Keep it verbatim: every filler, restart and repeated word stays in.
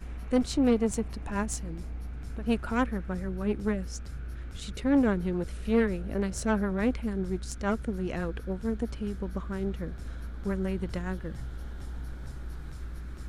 Then she made as if to pass him, but he caught her by her white wrist. She turned on him with fury, and I saw her right hand reach stealthily out over the table behind her, where lay the dagger.